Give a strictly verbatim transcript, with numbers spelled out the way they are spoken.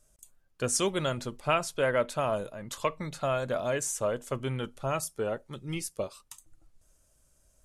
Das sogenannte Parsberger Tal, ein Trockental der Eiszeit, verbindet Parsberg mit Miesbach.